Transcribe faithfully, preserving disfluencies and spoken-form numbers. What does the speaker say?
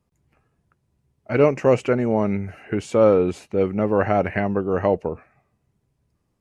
I don't trust anyone who says they've never had Hamburger Helper.